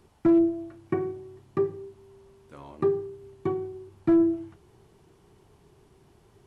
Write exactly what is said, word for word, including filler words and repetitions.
Dawn.